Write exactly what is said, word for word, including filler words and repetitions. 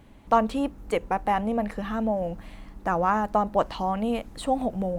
ตอนที่เจ็บแป๊บๆนี่มันคือห้าโมงแต่ว่าตอนปวดท้องนี่ช่วงหกโมง